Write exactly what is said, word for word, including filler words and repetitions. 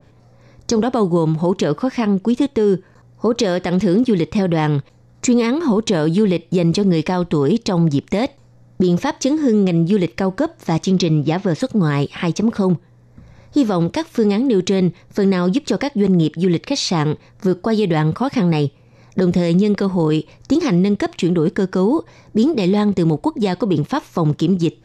Trong đó bao gồm hỗ trợ khó khăn quý thứ tư, hỗ trợ tặng thưởng du lịch theo đoàn, chuyên án hỗ trợ du lịch dành cho người cao tuổi trong dịp Tết, biện pháp chấn hưng ngành du lịch cao cấp và chương trình giả vờ xuất ngoại hai chấm không. Hy vọng các phương án nêu trên phần nào giúp cho các doanh nghiệp du lịch khách sạn vượt qua giai đoạn khó khăn này, đồng thời nhân cơ hội tiến hành nâng cấp chuyển đổi cơ cấu, biến Đài Loan từ một quốc gia có biện pháp phòng kiểm dịch